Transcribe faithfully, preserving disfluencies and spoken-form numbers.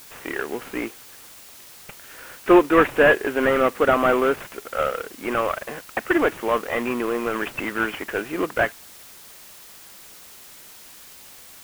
sphere. We'll see. Philip Dorsett is a name I put on my list. Uh, you know, I, I pretty much love any New England receivers because you look back